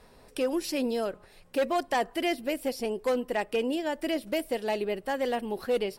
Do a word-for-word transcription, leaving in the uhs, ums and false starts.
Que un señor que vota tres veces en contra, que niega tres veces la libertad de las mujeres,